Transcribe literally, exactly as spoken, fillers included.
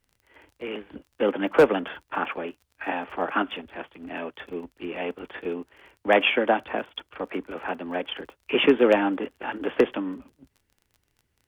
is build an equivalent pathway uh, for antigen testing now to be able to register that test for people who've had them registered. Issues around it, and the system